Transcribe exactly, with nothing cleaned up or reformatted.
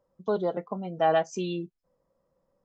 podría recomendar así